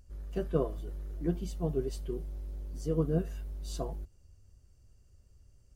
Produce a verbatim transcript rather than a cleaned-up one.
quatorze lotissement de l'Estaud, zéro neuf, cent